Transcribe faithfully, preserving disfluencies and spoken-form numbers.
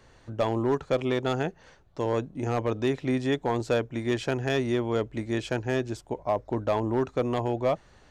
Download कर लेना है। तो यहाँ पर देख लीजिए कौन सा एप्लीकेशन है, ये वो एप्लीकेशन है जिसको आपको डाउनलोड करना होगा।